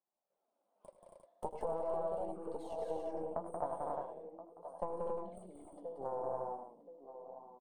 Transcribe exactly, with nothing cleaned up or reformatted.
A dry district of five, thirty feet long.